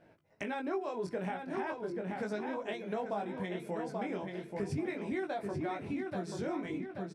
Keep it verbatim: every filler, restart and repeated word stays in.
And I knew what was going to have to happen because I knew ain't nobody paying for his meal because he didn't hear that from God. He presuming